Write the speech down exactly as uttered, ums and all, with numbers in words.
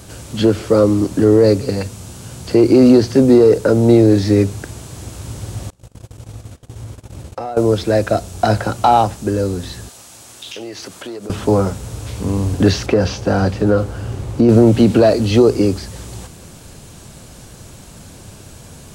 drift from the reggae. It used to be a, a music almost like a like an half blues. I used to play before mm. the ska start, you know. Even people like Joe Hicks,